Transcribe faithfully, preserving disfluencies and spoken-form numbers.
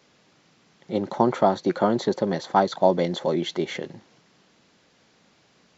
In contrast the current system has five score bands for each station.